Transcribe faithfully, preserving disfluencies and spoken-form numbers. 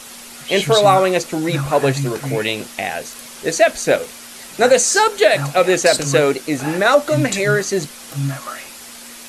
and for allowing us to republish the recording as this episode. Now, the subject of this episode is Malcolm Harris's memory.